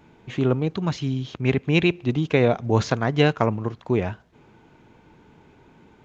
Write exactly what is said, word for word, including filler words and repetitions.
filmnya itu masih mirip-mirip, jadi kayak bosen aja kalau menurutku ya.